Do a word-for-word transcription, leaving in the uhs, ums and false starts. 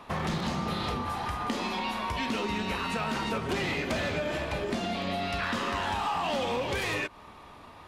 You know you got to have to be, baby.